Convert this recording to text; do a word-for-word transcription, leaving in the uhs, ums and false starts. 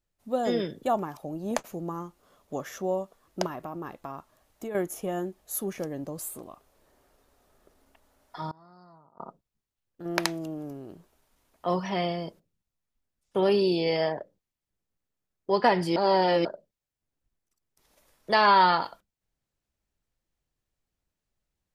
问要买红衣服吗？我说买吧买吧。第二天宿舍人都死了。啊，嗯 OK，所以我感觉，呃，那